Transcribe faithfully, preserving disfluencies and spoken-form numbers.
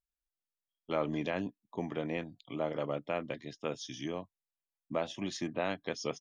L'almirall, comprenent la gravetat d'aquesta decisió, va sol·licitar que s'establís